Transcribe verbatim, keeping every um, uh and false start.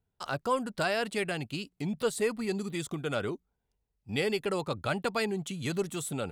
Account తయారు చేయడానికి ఇంత సేపు ఎందుకు తీసుకుంటున్నారు? నేను ఇక్కడ ఒక గంట పైనుంచి ఎదురుచూస్తున్నాను!